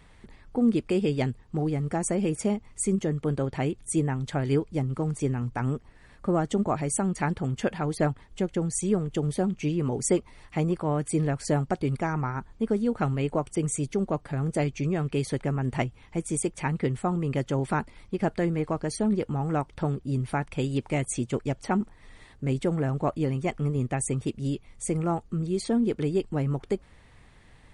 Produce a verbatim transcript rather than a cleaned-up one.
工業機器人、無人駕駛汽車、先進半導體、智能材料、人工智能等。佢話中國喺生產同出口上着重使用重商主義模式，喺呢個戰略上不斷加碼。呢個要求美國正視中國強制轉讓技術嘅問題，喺知識產權方面嘅做法，以及對美國嘅商業網絡同研發企業嘅持續入侵。美中兩國二零一五年達成協議，承諾唔以商業利益為目的。